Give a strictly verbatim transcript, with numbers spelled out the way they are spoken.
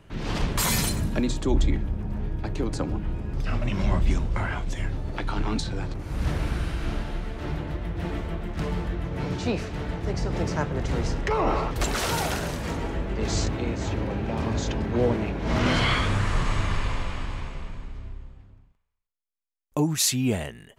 I need to talk to you. I killed someone. How many more of you are out there? I can't answer that. Chief, I think something's happened to Teresa. Go! This is your last warning. O C N